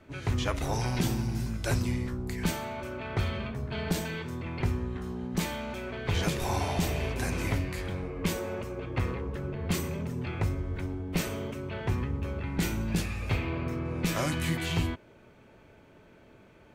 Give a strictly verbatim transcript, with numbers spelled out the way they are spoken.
J'apprends ta nuque. J'apprends ta nuque. Un cul qui